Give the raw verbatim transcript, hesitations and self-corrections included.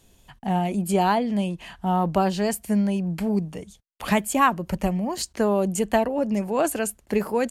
идеальной, божественной Буддой. Хотя бы потому, что детородный возраст приходит